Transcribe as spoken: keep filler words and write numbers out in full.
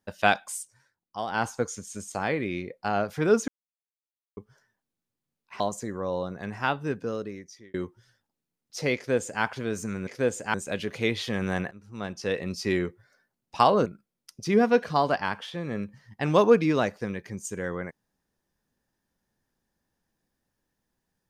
affects all aspects of society. Uh, for those who policy role and, and have the ability to take this activism and this, this education and then implement it into policy, do you have a call to action, and and what would you like them to consider when it